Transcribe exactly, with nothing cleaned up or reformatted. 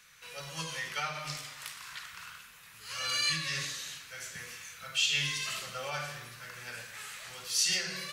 подводные камни в виде, так сказать, общения с преподавателями и так далее. Вот все